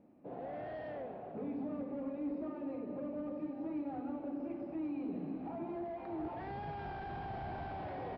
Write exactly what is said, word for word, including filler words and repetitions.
Please welcome a new signing from Argentina, number sixteen, Javier.